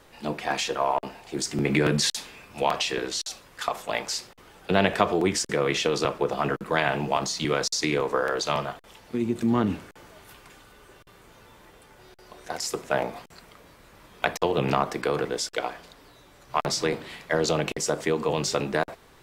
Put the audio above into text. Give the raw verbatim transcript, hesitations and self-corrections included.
No cash at all. He was giving me goods, watches, cufflinks. And then a couple of weeks ago, he shows up with a hundred grand, wants U S C over Arizona. Where do you get the money? That's the thing. I told him not to go to this guy. Honestly, Arizona kicks that field goal in sudden death.